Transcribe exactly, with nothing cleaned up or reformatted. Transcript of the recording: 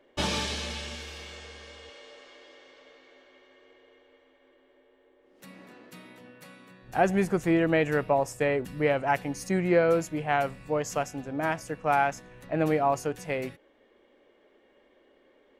As a musical theater major at Ball State, we have acting studios, we have voice lessons and masterclass, and then we also take